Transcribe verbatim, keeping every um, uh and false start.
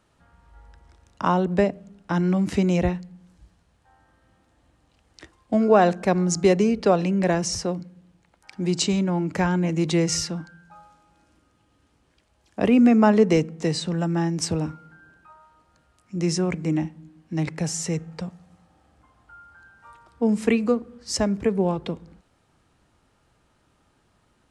Albe a non finire. Un welcome sbiadito all'ingresso, vicino un cane di gesso. Rime maledette sulla mensola, disordine nel cassetto. Un frigo sempre vuoto.